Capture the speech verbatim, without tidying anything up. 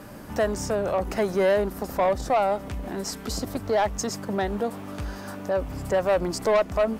Uddannelse og karriere inden for forsvaret, specifikt i Arktisk Kommando. Det har været min store drøm.